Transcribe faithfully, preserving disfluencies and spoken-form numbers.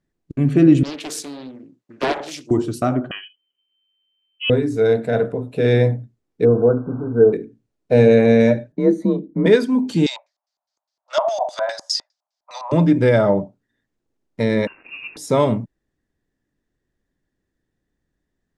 Infelizmente, assim, dá desgosto, sabe, cara? Pois é, cara, porque eu vou te dizer. É, e assim, mesmo que no mundo ideal, opção,